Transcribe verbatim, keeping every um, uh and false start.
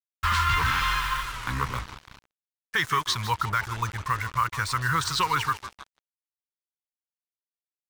Hey folks, and welcome back to the Lincoln Project Podcast. I'm your host, as always, Rick.